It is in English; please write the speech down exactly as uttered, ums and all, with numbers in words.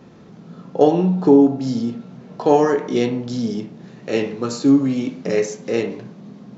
Ong Koh Bee Khor Ean Ghee and Masuri S N